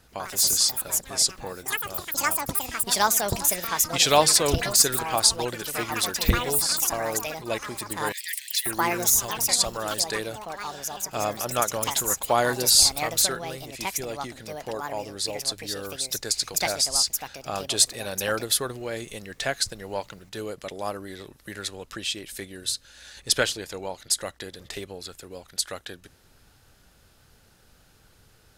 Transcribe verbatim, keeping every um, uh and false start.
hypothesis uh, is supported. Uh, you should also consider the possibility. You should also consider the possibility that figures or tables are likely to be very helping summarize data. Um, I'm not going to require this, um, certainly. If you feel like you can report all the results of your statistical tests uh, just in a narrative sort of way in your text, then you're welcome to do it, but a lot of reader, readers will appreciate figures, especially if they're well constructed, and tables if they're well constructed.